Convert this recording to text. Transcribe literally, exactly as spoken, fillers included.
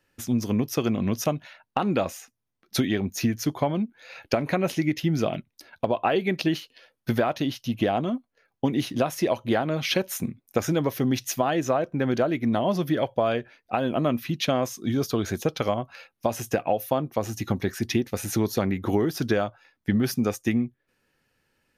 unseren Nutzerinnen und Nutzern anders zu ihrem Ziel zu kommen, dann kann das legitim sein. Aber eigentlich bewerte ich die gerne und ich lasse sie auch gerne schätzen. Das sind aber für mich zwei Seiten der Medaille, genauso wie auch bei allen anderen Features, User Stories et cetera. Was ist der Aufwand, was ist die Komplexität, was ist sozusagen die Größe der, wir müssen das Ding